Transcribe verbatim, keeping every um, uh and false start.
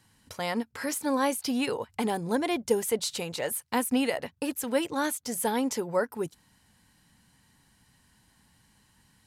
Plan personalized to you and unlimited dosage changes as needed. It's weight loss designed to work with